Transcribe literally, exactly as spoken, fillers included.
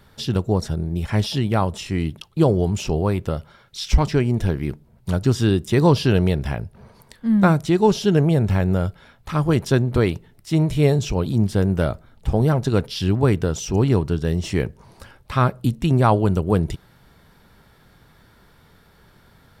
试的过程，你还是要去用我们所谓的 structural interview， 那就是结构式的面谈。嗯，那结构式的面谈呢，它会针对今天所应征的同样这个职位的所有的人选，他一定要问的问题。